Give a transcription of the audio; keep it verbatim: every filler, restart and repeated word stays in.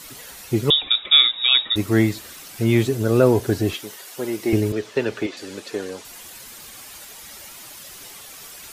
You can also use degrees and use it in the lower position when you're dealing with thinner pieces of material.